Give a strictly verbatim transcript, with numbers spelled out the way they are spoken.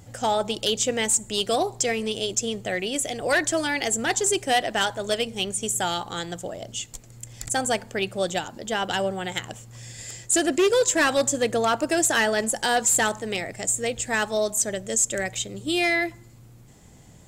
called the H M S Beagle during the eighteen thirties in order to learn as much as he could about the living things he saw on the voyage. Sounds like a pretty cool job, a job I would want to have. So the Beagle traveled to the Galapagos Islands of South America. So they traveled sort of this direction here.